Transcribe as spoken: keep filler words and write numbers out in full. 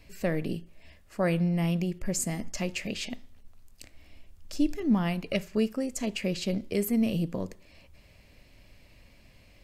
thirty for a ninety percent titration. Keep in mind, if weekly titration is enabled,